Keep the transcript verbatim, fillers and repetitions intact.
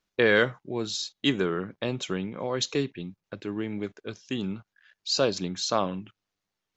Air was either entering or escaping at the rim with a thin, sizzling sound.